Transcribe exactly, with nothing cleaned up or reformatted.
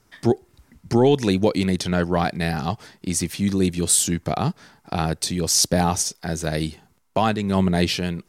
bro- broadly what you need to know right now is if you leave your super uh, to your spouse as a binding nomination